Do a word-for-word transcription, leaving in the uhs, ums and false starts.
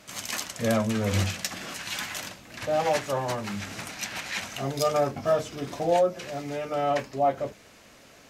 Yeah, we're ready. Channels are on. I'm gonna press record and then uh, like a